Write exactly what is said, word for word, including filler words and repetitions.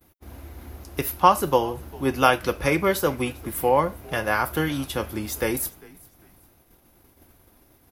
If possible, we'd like the papers a week before and after each of these dates.